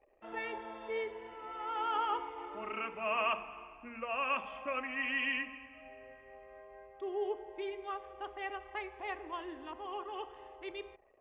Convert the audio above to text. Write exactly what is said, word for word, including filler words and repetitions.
Tu fino a stasera stai fermo al lavoro e mi